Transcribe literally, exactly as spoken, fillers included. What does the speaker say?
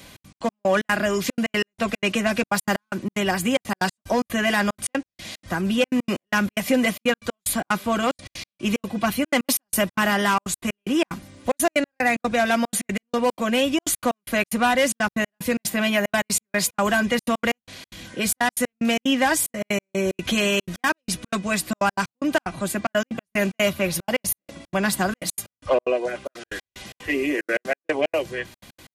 como la reducción del toque de queda que pasará de las diez a las once de la noche, también la ampliación de ciertos aforos y de ocupación de mesas para la hostelería. Por eso en Herrera en Cope hablamos de nuevo con ellos, con FEXBares, la Federación Extremeña de Bares y Restaurantes, sobre esas medidas eh, que ya habéis propuesto a la Junta. José Parodi, presidente de FEXBares, buenas tardes. Hola, buenas tardes. Sí, realmente, bueno, pues